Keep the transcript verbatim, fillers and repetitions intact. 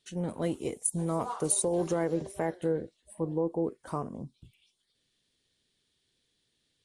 Unfortunately, it's not the sole driving factor for local economy.